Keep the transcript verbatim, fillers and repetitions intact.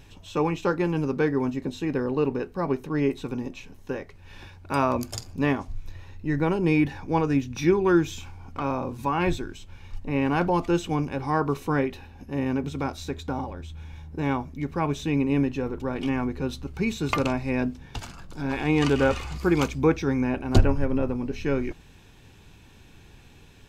So when you start getting into the bigger ones, you can see they're a little bit, probably three eighths of an inch thick. Um, now, you're going to need one of these jeweler's uh, visors. And I bought this one at Harbor Freight, and it was about six dollars. Now, you're probably seeing an image of it right now because the pieces that I had, uh, I ended up pretty much butchering that, and I don't have another one to show you.